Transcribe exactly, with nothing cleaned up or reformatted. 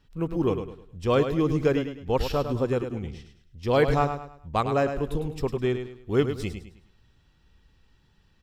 নূপুরন জয়তী অধিকারী বর্ষা দু হাজার উনিশ জয়ঢাক বাংলায় প্রথম ছোটদের ওয়েবজিন।